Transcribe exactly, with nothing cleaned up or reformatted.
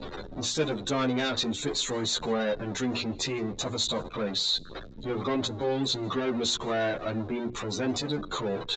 Instead of dining out in Fitzroy Square and drinking tea in Tavistock Place, you have gone to balls in Grosvenor Square and been presented at court.